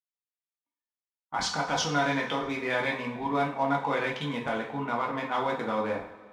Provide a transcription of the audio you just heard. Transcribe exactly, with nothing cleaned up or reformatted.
Askatasunaren etorbidearen inguruan honako eraikin eta leku nabarmen hauek daude.